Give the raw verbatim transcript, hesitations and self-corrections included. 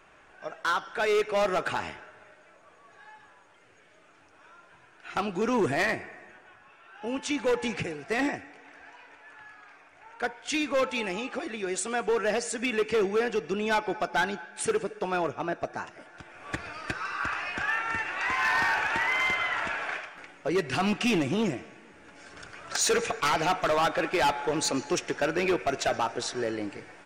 और आपका एक और रखा है। हम गुरु हैं, ऊंची गोटी खेलते हैं, कच्ची गोटी नहीं खेली हो। इसमें वो रहस्य भी लिखे हुए हैं जो दुनिया को पता नहीं, सिर्फ तुम्हें और हमें पता है। और ये धमकी नहीं है, सिर्फ आधा पढ़वा करके आपको हम संतुष्ट कर देंगे और पर्चा वापस ले लेंगे।